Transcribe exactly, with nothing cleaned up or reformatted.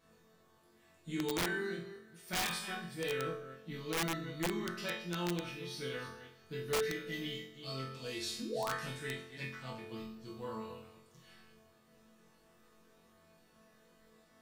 You learn faster there. You learn newer technologies there than virtually any other place in the country and probably the world.